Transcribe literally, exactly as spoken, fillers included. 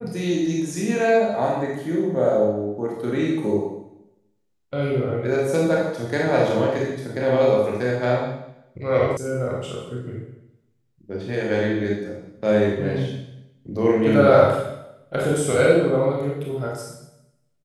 دي دي جزيرة عند كيوبا وبورتوريكو. ايوه ايوه. إذا تصدق كنت فاكرها جامايكا، دي كنت فاكرها بلد أفريقية فعلا. لا قلت إيه، لا مش افريقيا. ده شيء غريب جدا. طيب مم. ماشي. دور مين كده بقى؟ آخ- اخر سؤال، ولو انا جبته هكسب.